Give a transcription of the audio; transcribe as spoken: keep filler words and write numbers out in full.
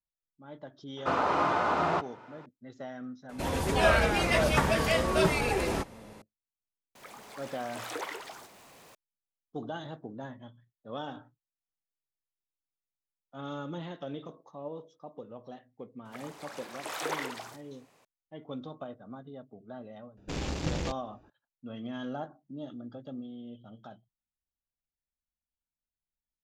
ไม้ตะเคียนไม่ในแซมแซมก็จะปลูกได้ครับปลูกได้ครับแต่ว่าเอ่อไม่ฮะตอนนี้เขาเขาเขาปลดล็อกแล้วกฎหมายเขาปลดล็อกให้ให้ให้คนทั่วไปสามารถที่จะปลูกได้แล้วแล้วก็หน่วยงานรัฐเนี่ยมันก็จะมีสังกัด